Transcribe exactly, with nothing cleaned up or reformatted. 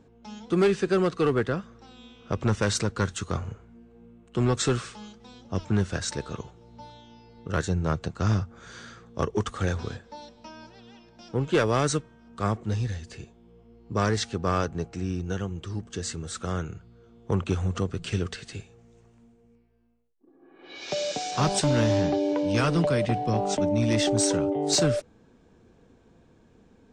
तुम मेरी फिक्र मत करो बेटा, अपना फैसला कर चुका हूं, तुम लोग सिर्फ अपने फैसले करो, राजेंद्र नाथ ने कहा और उठ खड़े हुए। उनकी आवाज अब कांप नहीं रही थी। बारिश के बाद निकली नरम धूप जैसी मुस्कान उनके होंठों पे खिल उठी थी। आप सुन रहे हैं यादों का edit box with Nilesh Mishra, सिर्फ